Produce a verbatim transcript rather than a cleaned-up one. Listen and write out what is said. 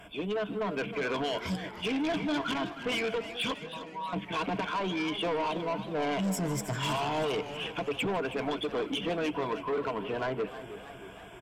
じゅうにがつなんですけれども、じゅうにがつなのかなっていうと、ちょっと暖かい印象はありますね。そうですか。はい。あと今日はですね、もうちょっと威勢のいい声も聞こえるかもしれないです。